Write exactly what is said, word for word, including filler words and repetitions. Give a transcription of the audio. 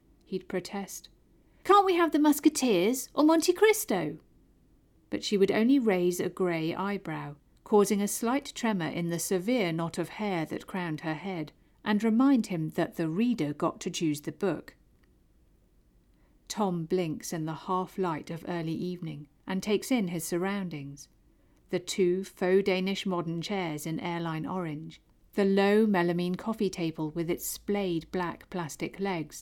He'd protest, "Can't we have the Musketeers or Monte Cristo?" But she would only raise a grey eyebrow, causing a slight tremor in the severe knot of hair that crowned her head, and remind him that the reader got to choose the book. Tom blinks in the half-light of early evening and takes in his surroundings. The two faux Danish modern chairs in airline orange, the low melamine coffee table with its splayed black plastic legs,